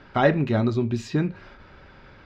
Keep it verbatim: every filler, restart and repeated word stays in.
Schreiben gerne so ein bisschen.